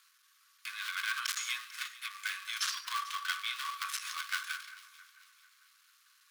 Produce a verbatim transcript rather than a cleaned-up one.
En el verano siguiente emprendió su corto camino hacia la cátedra.